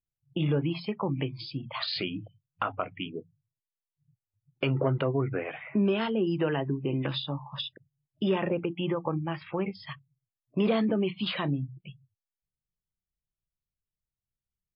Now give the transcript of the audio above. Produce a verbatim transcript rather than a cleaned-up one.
Y lo dice convencida. Sí, ha partido. En cuanto a volver... Me ha leído la duda en los ojos y ha repetido con más fuerza, mirándome fijamente.